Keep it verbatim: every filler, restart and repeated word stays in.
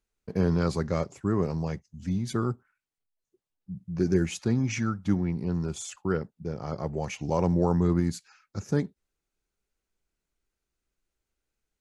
And as I got through it, I'm like, these are, there's things you're doing in this script that I, I've watched a lot of more movies. I think